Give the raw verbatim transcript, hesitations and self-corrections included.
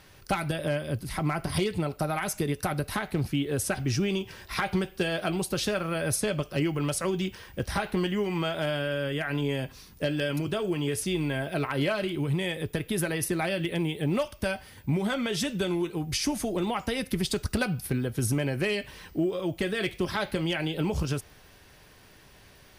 قاعدة مع تحيتنا القضاء العسكري قاعدة تحاكم في السحب جويني، حاكمت المستشار السابق أيوب المسعودي، تحاكم اليوم يعني المدون ياسين العياري. وهنا التركيز على ياسين العياري لأن النقطة مهمة جدا، وبشوفوا المعطيات كيفاش تتقلب في الزمان هذا، وكذلك تحاكم يعني المخرج